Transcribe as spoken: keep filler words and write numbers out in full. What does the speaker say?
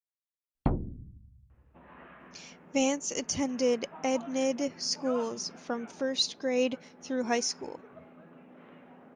Vance attended Enid schools from first grade through high school.